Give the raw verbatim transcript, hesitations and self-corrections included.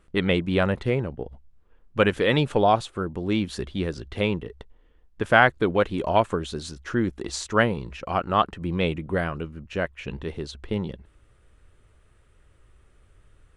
It may be unattainable, but if any philosopher believes that he has attained it, the fact that what he offers as the truth is strange ought not to be made a ground of objection to his opinion.